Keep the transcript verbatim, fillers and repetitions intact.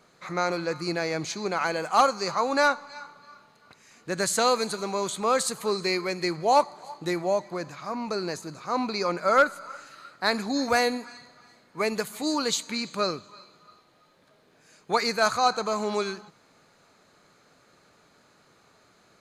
That the servants of the Most Merciful, they when they walk, they walk with humbleness, with humbly on earth, and who when when the foolish people وَإِذَا خَاطَبَهُمُ